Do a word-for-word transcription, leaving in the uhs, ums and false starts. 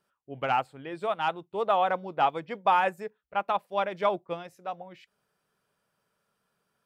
O braço lesionado toda hora mudava de base para estar fora de alcance da mão esquerda.